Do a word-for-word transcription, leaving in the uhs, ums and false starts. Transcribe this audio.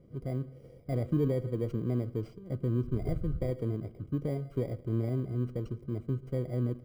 kan. Er der viele Leute vergessen, nennt es etwa nicht mehr Essensbett, sondern ein Computer für etwa neun, einundzwanzig Komma fünf Zoll iMac